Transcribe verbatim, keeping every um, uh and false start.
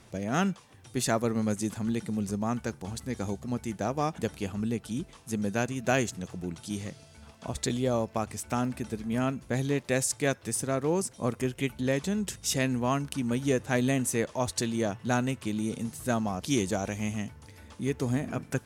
बयान। पेशावर में मस्जिद हमले के मुल्जिमान तक पहुंचने का हुकूमती दावा, जबकि हमले की जिम्मेदारी दाइश ने कबूल की है। ऑस्ट्रेलिया और पाकिस्तान के दरमियान पहले टेस्ट का तीसरा रोज और क्रिकेट लेजेंड शेन वॉर्न की मैयत थाईलैंड से ऑस्ट्रेलिया लाने के लिए इंतजाम किए जा रहे हैं। ये तो हैं अब तक